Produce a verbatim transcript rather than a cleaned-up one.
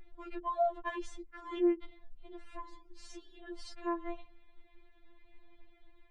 for your ball of icy clarity in a frozen sea of sky.